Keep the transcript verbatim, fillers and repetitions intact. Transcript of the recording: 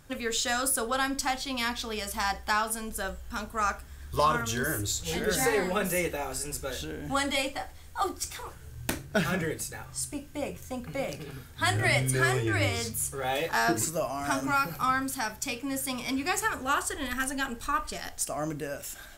of your shows. So what I'm touching actually has had thousands of punk rock. A lot of germs. Sure. You could say one day thousands, but sure. one day. Th oh, come on. Hundreds now. Speak big, think big. Hundreds, hundreds. Right. Of this is the arm. Punk rock arms have taken this thing, and you guys haven't lost it, and it hasn't gotten popped yet. It's the arm of death.